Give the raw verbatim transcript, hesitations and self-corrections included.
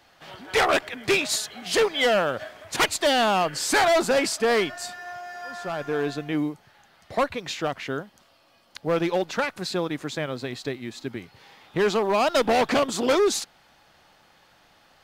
Derek Deese Junior Touchdown, San Jose State. Inside there is a new parking structure where the old track facility for San Jose State used to be. Here's a run, the ball comes loose.